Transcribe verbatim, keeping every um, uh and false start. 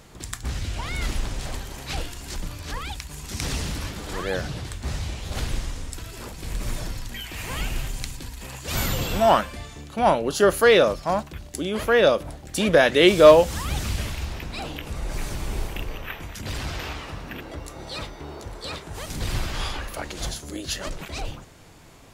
Over there. Come on. Come on. What you afraid of, huh? What are you afraid of? T-Bat, there you go. If I could just reach him.